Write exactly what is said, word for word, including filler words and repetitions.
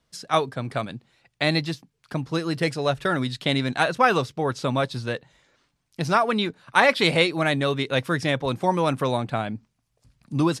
outcome coming, and it just completely takes a left turn, and we just can't even. That's why I love sports so much. Is that it's not when you. I actually hate when I know the like. For example, in Formula One for a long time, Lewis